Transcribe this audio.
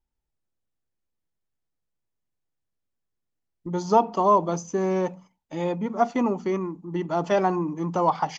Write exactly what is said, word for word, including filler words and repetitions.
بالظبط اه، بس آه، آه، بيبقى فين وفين، بيبقى فعلا انت